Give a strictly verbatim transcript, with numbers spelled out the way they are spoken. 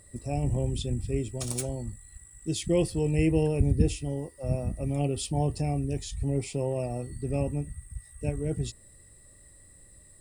the townhomes in phase one alone. This growth will enable an additional uh, amount of small town mixed commercial uh, development that represents